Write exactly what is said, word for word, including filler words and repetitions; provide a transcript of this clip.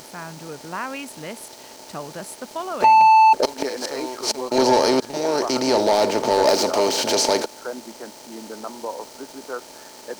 Founder of Lowry's List told us the following. It was, it was more ideological as opposed to just like... ...we can see in the number of visitors at